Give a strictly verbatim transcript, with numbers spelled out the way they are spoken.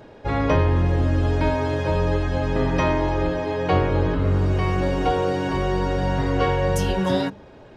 Dis-moi.